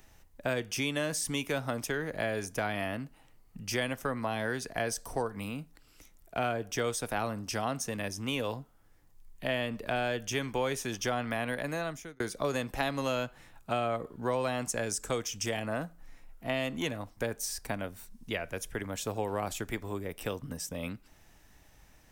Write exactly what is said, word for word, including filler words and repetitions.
Uh, Gina Smika Hunter as Diane. Jennifer Myers as Courtney. Uh, Joseph Allen Johnson as Neil. And uh, Jim Boyce as John Manor. And then I'm sure there's... Oh, then Pamela uh, Rolance as Coach Jana. And, you know, that's kind of... Yeah, that's pretty much the whole roster of people who get killed in this thing.